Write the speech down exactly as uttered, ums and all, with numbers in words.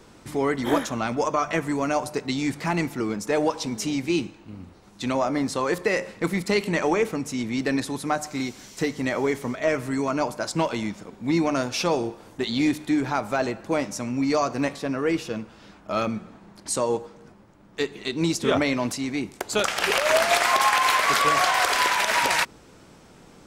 already watch online. What about everyone else that the youth can influence? They're watching T V. Mm. Do you know what I mean? So if they if we've taken it away from T V, then it's automatically taking it away from everyone else that's not a youth. We want to show that youth do have valid points, and we are the next generation. Um, so it, it needs to yeah. remain on T V. So.